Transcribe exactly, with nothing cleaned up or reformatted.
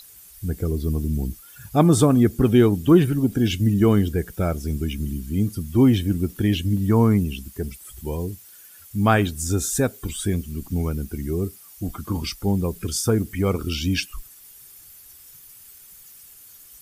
naquela zona do mundo. A Amazónia perdeu dois vírgula três milhões de hectares em dois mil e vinte, dois vírgula três milhões de campos de futebol, mais dezassete por cento do que no ano anterior, o que corresponde ao terceiro pior registro